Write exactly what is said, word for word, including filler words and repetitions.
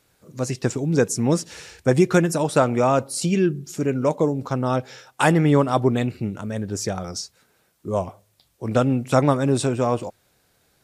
was ich dafür umsetzen muss. Weil wir können jetzt auch sagen, ja, Ziel für den Lockerroom-Kanal, eine Million Abonnenten am Ende des Jahres. Ja. Und dann sagen wir am Ende des Jahres,